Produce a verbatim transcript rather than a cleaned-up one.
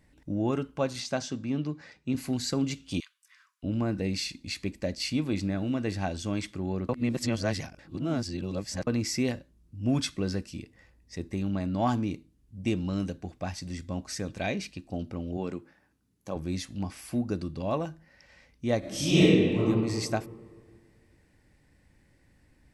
O ouro pode estar subindo em função de quê? Uma das expectativas, né, uma das razões para o ouro podem ser múltiplas aqui. Você tem uma enorme demanda por parte dos bancos centrais que compram ouro, talvez uma fuga do dólar. E aqui podemos estar